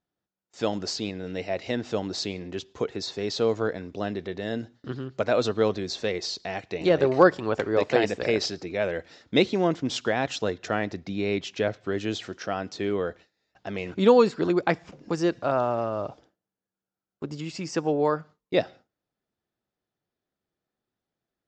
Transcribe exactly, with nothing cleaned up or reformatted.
filmed the scene, and then they had him film the scene and just put his face over it and blended it in. Mm-hmm. But that was a real dude's face acting. Yeah, like, they're working with a real they face. They kind of pasted it together. Making one from scratch, like trying to de-age Jeff Bridges for Tron two, or, I mean... You know what was really... I, was it... Uh, what, did you see Civil War? Yeah.